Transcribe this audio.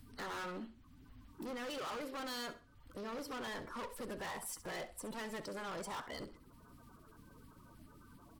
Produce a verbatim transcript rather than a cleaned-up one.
Um, you know, you always want to, you always want to hope for the best, but sometimes that doesn't always happen.